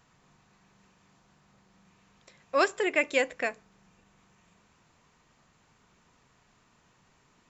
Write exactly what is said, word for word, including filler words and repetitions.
острый кокетка